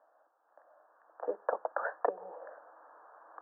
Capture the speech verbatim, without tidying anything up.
Цветок пустыни.